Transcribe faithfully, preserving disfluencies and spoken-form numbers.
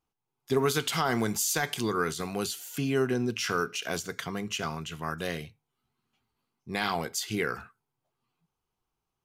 There was a time when secularism was feared in the church as the coming challenge of our day. Now it's here.